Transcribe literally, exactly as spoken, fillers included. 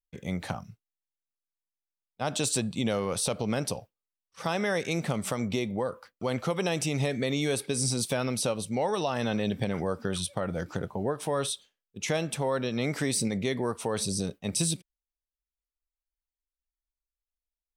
income. Not just a, you know, a supplemental. Primary income from gig work. When COVID nineteen hit, many U S businesses found themselves more reliant on independent workers as part of their critical workforce. The trend toward an increase in the gig workforce is anticipated.